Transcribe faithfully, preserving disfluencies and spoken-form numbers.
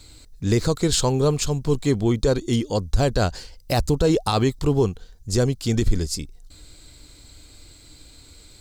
লেখকের সংগ্রাম সম্পর্কে বইটার এই অধ্যায়টা এতটাই আবেগপ্রবণ যে আমি কেঁদে ফেলেছি।